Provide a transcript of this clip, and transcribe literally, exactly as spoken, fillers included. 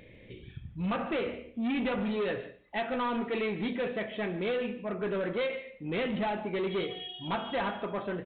ಮತ್ತೆ E W S economically weaker section ಮೇಲ್ವರ್ಗದವರಿಗೆ ಮೇಲ್ಜಾತಿಗಳಿಗೆ ಮತ್ತೆ ಹತ್ತು ಪರ್ಸೆಂಟ್